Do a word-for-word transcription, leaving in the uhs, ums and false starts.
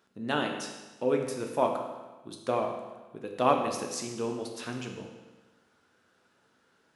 The night, owing to the fog, was dark, with a darkness that seemed almost tangible.